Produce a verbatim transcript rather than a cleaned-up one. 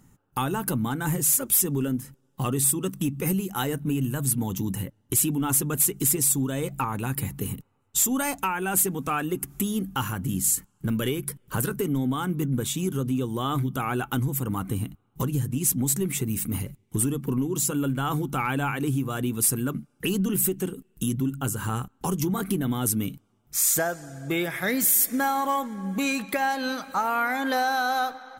आला का माना है सबसे बुलंद, और इस सूरत की पहली आयत में ये लफ्ज मौजूद है। इसी मुनासिबत से इसे सूरह आला कहते हैं। सूरह आला से मुताल्लिक तीन अहादीस। नंबर एक, हजरत नोमान बिन बशीर रदियल्लाहु ताला अन्हु फरमाते हैं, और यह हदीस मुस्लिम शरीफ में है, हुजूर पुरनूर सल्लल्लाहु ताला अलैहि वाली वसल्लम ईद उल फित्र, ईद उल अज़हा और जुमा की नमाज में सब्बिह इस्म रब्बिकल आला